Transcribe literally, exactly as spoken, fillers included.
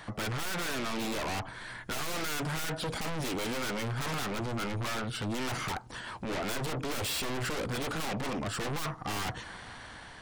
摆摊这就能理解了。然后呢，他就他们几个就在那个，他们两个就在那块使劲的喊，我呢就比较羞涩，他就看我不怎么说话啊。